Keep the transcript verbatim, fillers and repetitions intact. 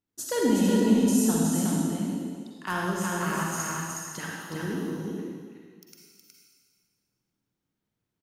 What's the name something? Alice asked.